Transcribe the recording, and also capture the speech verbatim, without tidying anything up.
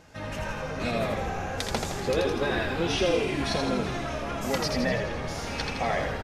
Uh, so there's that. Let me show you some of what's connected. All right.